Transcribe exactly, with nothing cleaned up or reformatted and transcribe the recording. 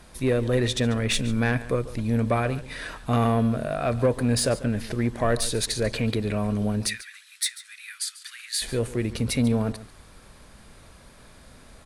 the uh, latest generation MacBook, the Unibody. Um, I've broken this up into three parts just because I can't get it all in one YouTube video, so please feel free to continue on